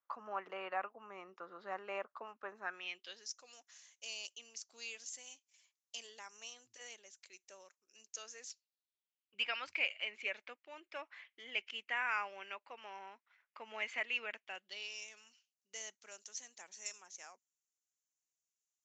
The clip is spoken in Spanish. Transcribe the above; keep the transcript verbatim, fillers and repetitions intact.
como leer argumentos, o sea, leer como pensamientos, es como eh, inmiscuirse en la mente del escritor. Entonces, digamos que en cierto punto le quita a uno como, como esa libertad de, de de pronto sentarse demasiado